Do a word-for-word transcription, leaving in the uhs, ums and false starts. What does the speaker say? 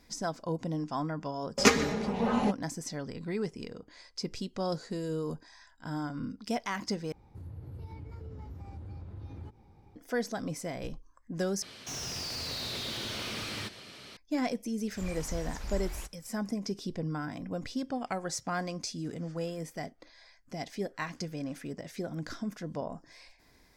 yourself open and vulnerable to people who don't necessarily agree with you, to people who um, get activated. First, let me say, those... Yeah, it's easy for me to say that, but it's it's something to keep in mind. When people are responding to you in ways that that feel activating for you, that feel uncomfortable,